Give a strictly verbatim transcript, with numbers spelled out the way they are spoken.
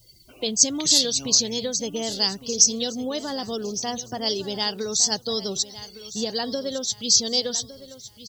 Pensemos en los prisioneros de guerra, que el Señor mueva la voluntad para liberarlos a todos. Y hablando de los prisioneros,